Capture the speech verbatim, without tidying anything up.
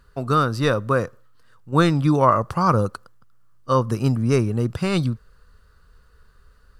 on guns, yeah, but when you are a product of the N B A and they paying you